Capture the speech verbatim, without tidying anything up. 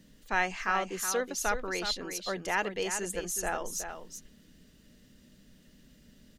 how the service operations or databases themselves